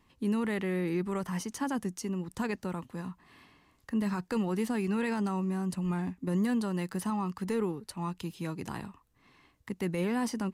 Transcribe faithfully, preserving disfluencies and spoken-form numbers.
이 노래를 일부러 다시 찾아 듣지는 못하겠더라고요. 근데 가끔 어디서 이 노래가 나오면 정말 몇 년 전에 그 상황 그대로 정확히 기억이 나요. 그때 매일 하시던